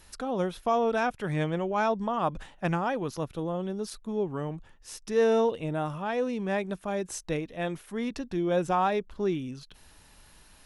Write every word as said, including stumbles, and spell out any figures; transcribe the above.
Scholars followed after him in a wild mob, and I was left alone in the schoolroom, still in a highly magnified state and free to do as I pleased.